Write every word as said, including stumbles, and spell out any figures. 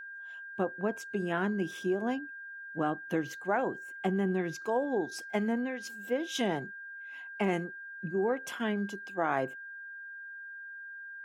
But what's beyond the healing? Well, there's growth, and then there's goals, and then there's vision. And your time to thrive